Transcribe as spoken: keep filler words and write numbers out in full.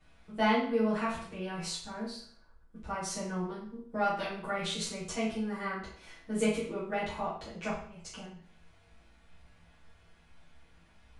Then we will have to be, I suppose, replied Sir Norman, rather ungraciously, taking the hand as if it were red hot and dropping it again.